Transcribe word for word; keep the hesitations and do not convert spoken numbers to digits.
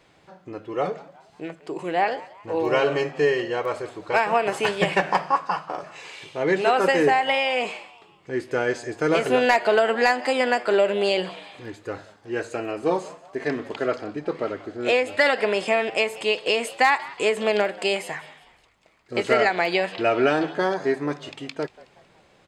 ¿Natural? Natural. Naturalmente o... ya va a ser su casa. Ah, bueno, sí, ya. A ver, no se sale. Ahí está, es, está la, es la... una color blanca y una color miel. Ahí está, ya están las dos. Déjenme enfocarlas tantito para que ustedes... Esta lo que me dijeron es que esta es menor que esa. O esta sea, es la mayor. La blanca es más chiquita.